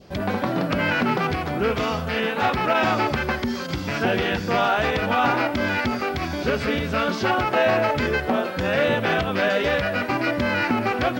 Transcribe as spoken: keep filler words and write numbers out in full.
Le vent et la fleur, ça vient toi et moi. Je suis enchanté du portrait émerveillé. Comme